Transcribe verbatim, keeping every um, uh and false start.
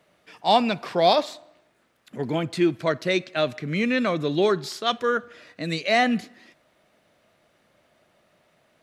On the cross, we're going to partake of communion or the Lord's Supper in the end.